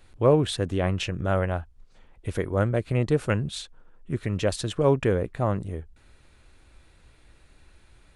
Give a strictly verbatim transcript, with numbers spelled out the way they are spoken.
"Well," said the ancient mariner, "if it won't make any difference, you can just as well do it, can't you?"